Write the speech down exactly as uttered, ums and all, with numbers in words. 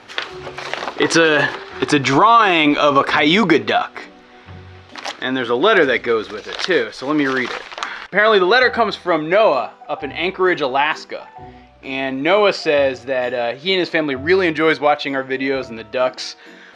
It's a, it's a drawing of a cayuga duck. And there's a letter that goes with it too, so let me read it. Apparently the letter comes from Noah up in Anchorage, Alaska. And Noah says that uh, he and his family really enjoys watching our videos and the ducks.